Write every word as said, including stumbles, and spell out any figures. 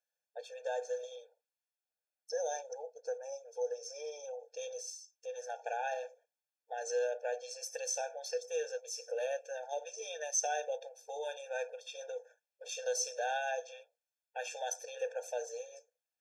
atividades ali, sei lá, em grupo também, um vôleizinho, um tênis, tênis na praia, mas uh, para desestressar com certeza, bicicleta, um hobbyzinho, né? Sai, bota um fone, vai curtindo, curtindo a cidade, acha umas trilhas para fazer,